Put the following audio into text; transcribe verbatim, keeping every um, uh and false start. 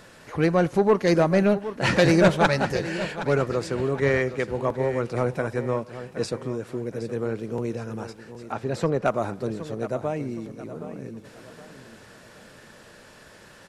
Con el fútbol que ha ido a menos peligrosamente. Bueno, pero seguro que, que poco a poco con el trabajo que están haciendo esos clubes de fútbol que también tenemos en el Rincón irán a más. Al final son etapas, Antonio, son etapas y, y bueno, el,